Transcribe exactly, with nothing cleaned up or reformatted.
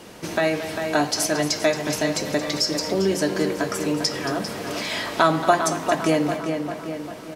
Uh, to seventy-five percent effective, so it's always a good vaccine to have. Um, but again, again, again.